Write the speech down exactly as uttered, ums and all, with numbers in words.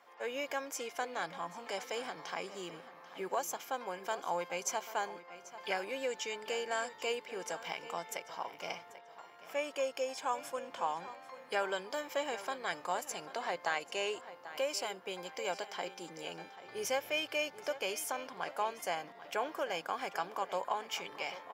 對於今次芬蘭航空嘅飛行體驗，如果十分滿分，我會俾七分。由於要轉機啦，機票就平過直航嘅。飛機機艙寬敞，由倫敦飛去芬蘭嗰一程都係大機，機上邊亦都有得睇電影，而且飛機都幾新同埋乾淨，總括嚟講係感覺到安全嘅。